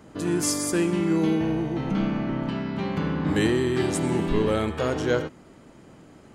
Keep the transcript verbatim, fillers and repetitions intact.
De Senhor, mesmo planta de